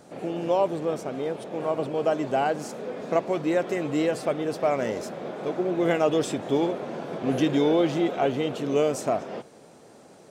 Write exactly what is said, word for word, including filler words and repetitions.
com novos lançamentos, com novas modalidades para poder atender as famílias paranaenses. Então, como o governador citou, no dia de hoje a gente lança